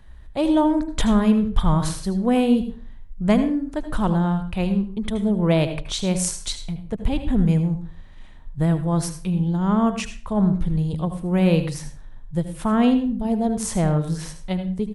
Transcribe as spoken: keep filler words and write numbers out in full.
A long time passed away. Then the collar came into the rag chest at the paper mill. There was a large company of rags, the fine by themselves and the